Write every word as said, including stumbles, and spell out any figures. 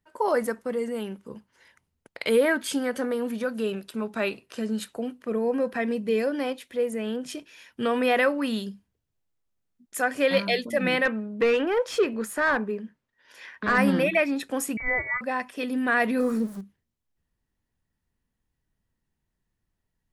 Coisa, por exemplo. Eu tinha também um videogame que meu pai, que a gente comprou, meu pai me deu, né, de presente. O nome era Wii. Só que ele, Ah, ele também era bem antigo, sabe? Aí nele uhum. a gente conseguia jogar aquele Mario.